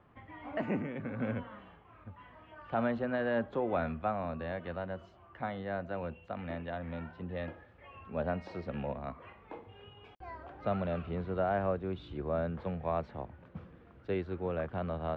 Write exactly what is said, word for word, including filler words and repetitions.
他们现在在做晚饭哦，等一下给大家看一下，在我丈母娘家里面今天晚上吃什么啊？丈母娘平时的爱好就喜欢种花草，这一次过来看到她